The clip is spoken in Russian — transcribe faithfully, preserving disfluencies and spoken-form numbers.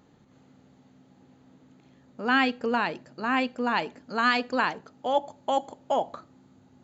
лайк лайк лайк лайк лайк лайк ок ок ок